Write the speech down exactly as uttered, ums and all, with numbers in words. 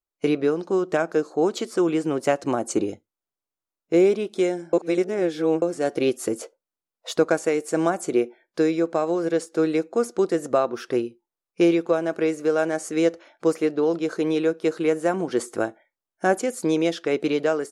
Ребенку так и хочется улизнуть от матери. Эрике Велидежу за тридцать. Что касается матери, то ее по возрасту легко спутать с бабушкой. Эрику она произвела на свет после долгих и нелегких лет замужества. Отец, не мешкая, передал из